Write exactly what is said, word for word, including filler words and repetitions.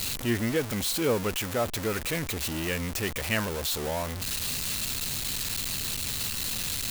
You can get them still, but you've got to go to Kankakee and take a hammerless along.